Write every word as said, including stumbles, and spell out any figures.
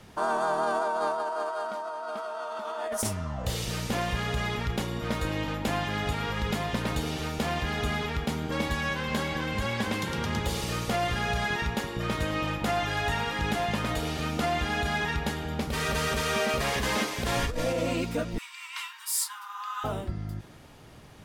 Wake up in the sun.